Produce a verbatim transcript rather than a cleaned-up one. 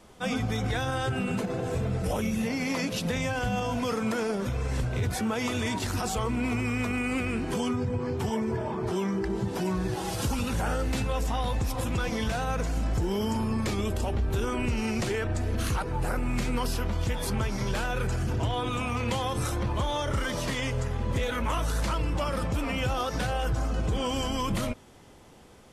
degan boylik deya umrni etmaylik xazon. Pul pul pul pul puldan vafo kutmanglar. Pul topdim deb haddan oshib ketmanglar. Olmoq borki bermoq ham bor dunyoda.